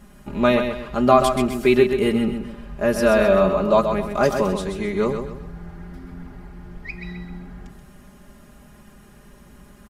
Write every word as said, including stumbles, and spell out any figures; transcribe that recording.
My unlock screen faded in as I uh, unlocked my iPhone, so here you go.